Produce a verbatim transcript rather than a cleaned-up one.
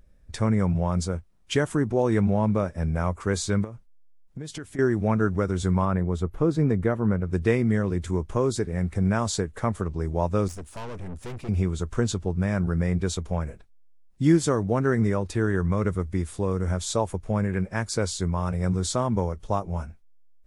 Antonio Mwanza, Jeffrey Bwalya Mwamba and now Chris Zimba? Mister Fury wondered whether Zumani was opposing the government of the day merely to oppose it and can now sit comfortably while those that followed him thinking he was a principled man remain disappointed. Youths are wondering the ulterior motive of B. Flow to have self-appointed and accessed Zumani and Lusambo at Plot one.